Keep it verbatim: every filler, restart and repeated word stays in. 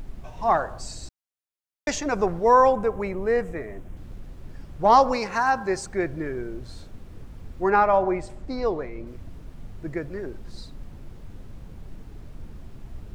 hearts, the condition of the world that we live in, while we have this good news, we're not always feeling the good news.